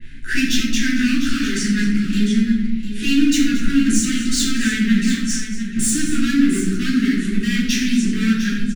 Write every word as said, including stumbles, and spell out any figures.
Creature turbine players in that confusion, failing to approve a slight disorder in her guts, and slip around in combat for the very trees of orchards.